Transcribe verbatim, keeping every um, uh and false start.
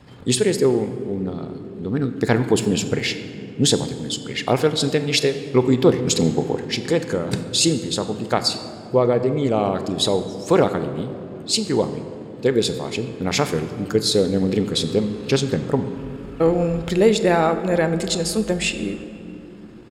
Istoria este un, un domeniu pe care nu poți pune sub preș. Nu se poate pune sub preș. Altfel suntem niște locuitori, nu suntem un popor. Și cred că simpli sau complicați, cu academii la activ sau fără academii, simpli oameni, trebuie să facem în așa fel încât să ne mândrim că suntem ce suntem, români. Un prilej de a ne reaminti cine suntem și